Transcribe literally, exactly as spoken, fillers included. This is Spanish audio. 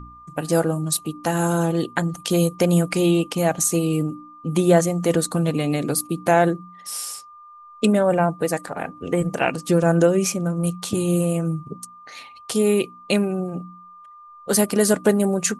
para llevarlo a un hospital, han que he tenido que quedarse días enteros con él en el hospital. Y mi abuela pues acaba de entrar llorando diciéndome que, que em, o sea, que le sorprendió mucho